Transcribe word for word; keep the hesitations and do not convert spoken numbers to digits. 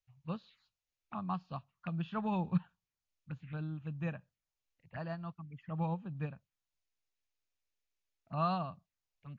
بص، عمل معاه الصح، كان بيشربه هو بس في ال... في الدرة. اتقال يعني ان هو كان بيشربه هو في الدرة. اه.